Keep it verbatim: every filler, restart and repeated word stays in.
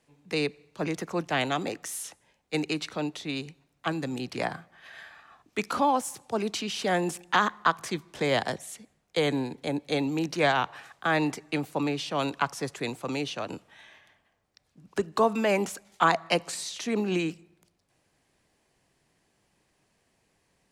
the political dynamics in each country and the media. Because politicians are active players in, in, in media and information, access to information, the governments are extremely